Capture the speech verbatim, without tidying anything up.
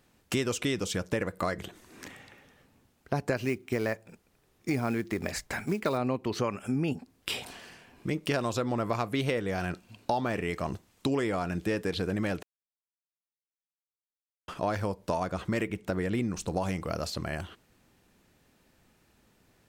Kiitos, kiitos ja terve kaikille. Lähdetään liikkeelle ihan ytimestä. Minkälainen otus on minkki? Minkkihän on semmoinen vähän viheliäinen Amerikan tuliainen tieteelliseltä nimeltä. Aiheuttaa aika merkittäviä linnustovahinkoja tässä meidän